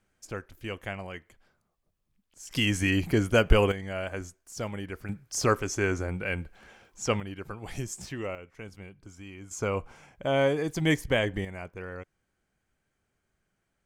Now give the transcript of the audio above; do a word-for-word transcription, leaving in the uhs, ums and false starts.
start to feel kind of like skeezy because that building uh, has so many different surfaces and, and so many different ways to uh, transmit disease. So uh, it's a mixed bag being out there.